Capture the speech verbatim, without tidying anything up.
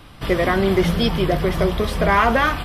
che verranno investiti da questa autostrada.